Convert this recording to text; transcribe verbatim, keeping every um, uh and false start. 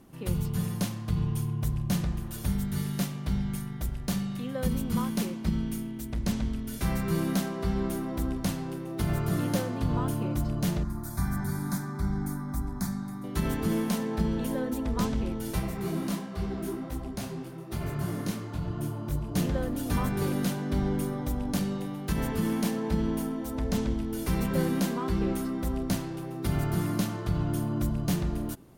E-learning market. E-learning market. E-learning market. E-learning market. E-learning market.